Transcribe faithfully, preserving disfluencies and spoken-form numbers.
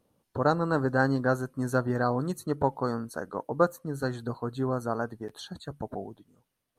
Poranne wydanie gazet nie zawierało nic niepokojącego, obecnie zaś dochodziła zaledwie trzecia po południu.